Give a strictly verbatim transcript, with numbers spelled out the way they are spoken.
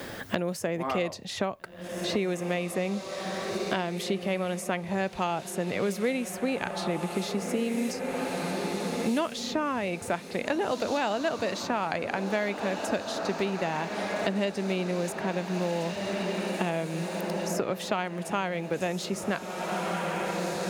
And also the wow. kid, Shock, she was amazing. Um, she came on and sang her parts, and it was really sweet actually, because she seemed not shy exactly, a little bit, well, a little bit shy, and very kind of touched to be there. And her demeanour was kind of more um, sort of shy and retiring, but then she snapped